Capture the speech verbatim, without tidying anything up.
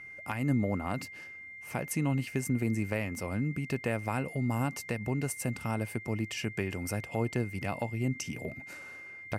einem Monat. Falls Sie noch nicht wissen, wen Sie wählen sollen, bietet der Wahlomat der Bundeszentrale für politische Bildung seit heute wieder Orientierung. Da